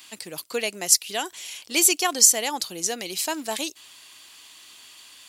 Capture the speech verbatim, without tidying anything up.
que leurs collègues masculins, les écarts de salaire entre les hommes et les femmes varient